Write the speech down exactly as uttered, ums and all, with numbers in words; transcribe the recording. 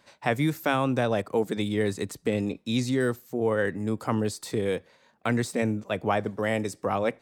Have you found that like over the years it's been easier for newcomers to understand like why the brand is Brolic?